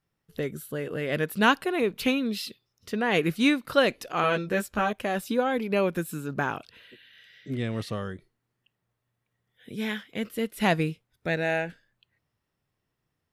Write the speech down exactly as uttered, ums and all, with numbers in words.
things lately, and it's not going to change tonight. If you've clicked on this podcast, you already know what this is about. Yeah, we're sorry. Yeah, it's it's heavy, but uh